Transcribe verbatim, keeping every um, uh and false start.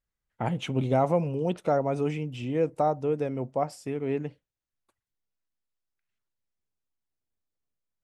A gente brigava muito, cara, mas hoje em dia tá doido, é meu parceiro ele.